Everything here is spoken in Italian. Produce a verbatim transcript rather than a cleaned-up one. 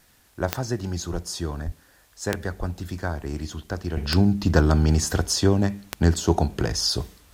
La fase di misurazione serve a quantificare i risultati raggiunti dall'amministrazione nel suo complesso.